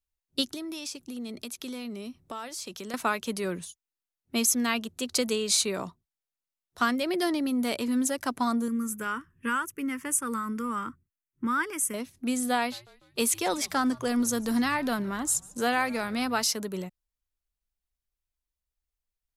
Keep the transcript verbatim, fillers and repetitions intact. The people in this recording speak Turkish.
İklim değişikliğinin etkilerini bariz şekilde fark ediyoruz. Mevsimler gittikçe değişiyor. Pandemi döneminde evimize kapandığımızda rahat bir nefes alan doğa, maalesef bizler eski alışkanlıklarımıza döner dönmez zarar görmeye başladı bile.